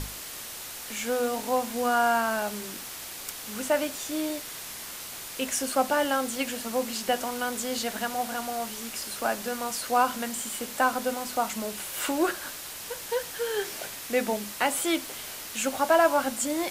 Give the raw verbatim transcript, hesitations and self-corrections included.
je revois vous savez qui, et que ce soit pas lundi, que je sois pas obligée d'attendre lundi, j'ai vraiment vraiment envie que ce soit demain soir, même si c'est tard demain soir, je m'en fous. Mais bon, ah si, je crois pas l'avoir dit,